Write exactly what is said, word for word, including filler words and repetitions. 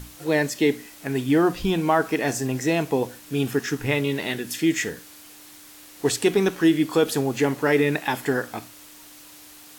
landscape and the European market as an example mean for Trupanion and its future. We're skipping the preview clips and we'll jump right in after a